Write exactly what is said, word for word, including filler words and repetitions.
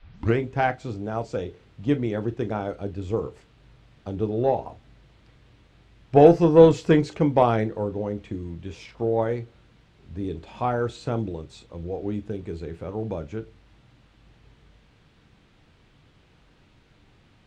paying taxes and now say, give me everything I, I deserve under the law. Both of those things combined are going to destroy the entire semblance of what we think is a federal budget.